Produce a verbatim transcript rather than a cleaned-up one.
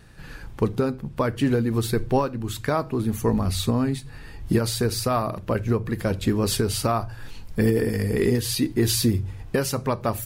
Portanto, a partir dali você pode buscar suas informações e acessar, a partir do aplicativo, acessar é, esse, esse, essa plataforma